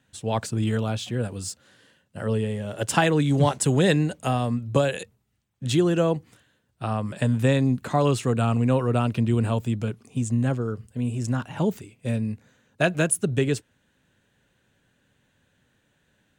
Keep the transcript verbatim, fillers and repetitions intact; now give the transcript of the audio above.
walks of the year last year. That was not really a, a title you want to win. Um, but Giolito um, and then Carlos Rodon. We know what Rodon can do when healthy, but he's never, I mean, he's not healthy. And that that's the biggest